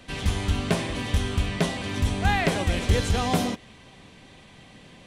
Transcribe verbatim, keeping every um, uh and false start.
Well, the hits on